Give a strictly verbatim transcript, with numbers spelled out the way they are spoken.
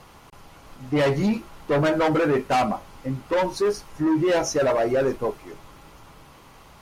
De allí toma el nombre de Tama, entonces fluye hacia la bahía de Tokio.